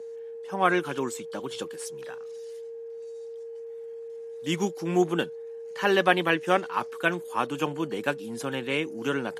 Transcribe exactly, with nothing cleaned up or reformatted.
평화를 가져올 수 있다고 지적했습니다. 미국 국무부는 탈레반이 발표한 아프간 과도정부 내각 인선에 대해 우려를 나타냈습니다.